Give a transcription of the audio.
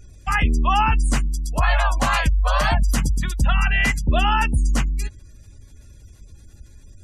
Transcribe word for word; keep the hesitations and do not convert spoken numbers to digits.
White spots! White on white spots! Teutonic spots!